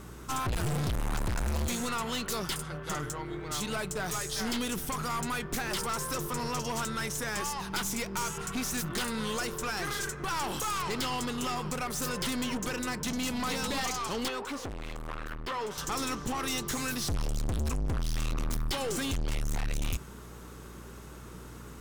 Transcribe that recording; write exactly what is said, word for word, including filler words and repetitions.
When I link her, she like that. She want me to fuck her, I might pass, but I still fell in love with her nice ass. I see it up, he says gun in the light flash. Bow! They know I'm in love, but I'm still a demon. You better not give me a mic back. And we don't kiss bros. I let her party and come to the show.